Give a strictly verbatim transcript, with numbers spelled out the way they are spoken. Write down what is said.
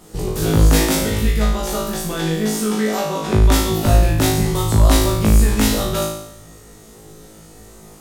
Digga, was das ist meine History, aber bringt man nur deine, sieht man so ab, man gießt sie nicht anders.